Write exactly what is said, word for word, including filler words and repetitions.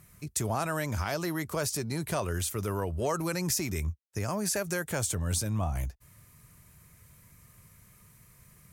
to honoring highly requested new colors for their award-winning seating, they always have their customers in mind.